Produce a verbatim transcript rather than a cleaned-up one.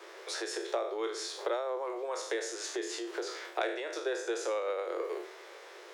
os receptadores para algumas peças específicas. Aí dentro desse, dessa